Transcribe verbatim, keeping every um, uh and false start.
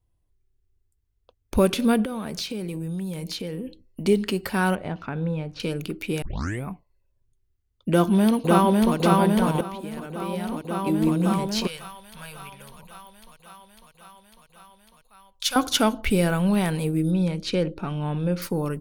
Poti madongo acel i wi mia acel dit ki kato eka mia acel ki pyera aryo. Dok meno kwako poti madongo pyera abiro i wi mia acel ma i wi lobo. Cok cok pyera angwen i wi mia acel pa ngom me pur.